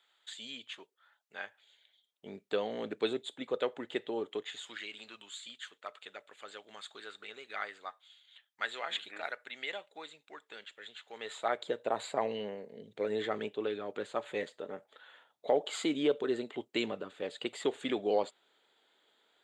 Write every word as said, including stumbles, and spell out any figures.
sítio, né. Então, depois eu te explico até o porquê tô tô te sugerindo do sítio, tá, porque dá pra fazer algumas coisas bem legais lá. Mas eu acho que, Uhum. cara, a primeira coisa importante pra gente começar aqui a traçar um um planejamento legal pra essa festa, né. Qual que seria, por exemplo, o tema da festa? O que que seu filho gosta?